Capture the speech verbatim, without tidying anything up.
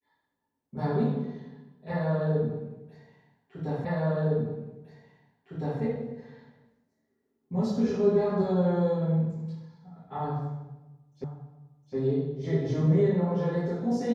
Bah oui, hem, tout à fait, hem, tout à fait. Moi, ce que je regarde, hem, ah, ça ça y est, j'ai j'ai oublié le nom. J'allais te conseiller